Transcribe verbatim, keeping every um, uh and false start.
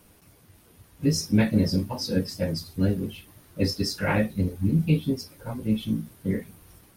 This mechanism also extends to language, as described in the communications accommodation theory.